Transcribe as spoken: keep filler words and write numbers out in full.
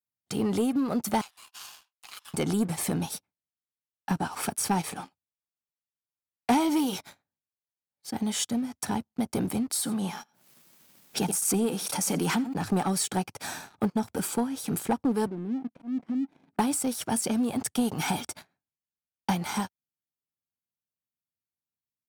den Leben und Werk der Liebe für mich, aber auch Verzweiflung. »Elvi!« Seine Stimme treibt mit dem Wind zu mir. Jetzt sehe ich, dass er die Hand nach mir ausstreckt, und noch bevor ich im Flockenwirbel mehr erkennen kann, weiß ich, was er mir entgegenhält. Ein Herz.